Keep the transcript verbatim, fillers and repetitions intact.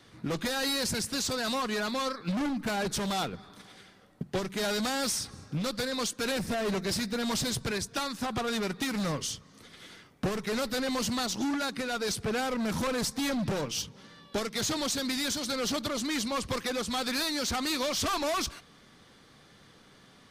Lo que hay es exceso de amor, y el amor nunca ha hecho mal. Porque además no tenemos pereza, y lo que sí tenemos es prestanza para divertirnos. Porque no tenemos más gula que la de esperar mejores tiempos. Porque somos envidiosos de nosotros mismos, porque los madrileños amigos somos...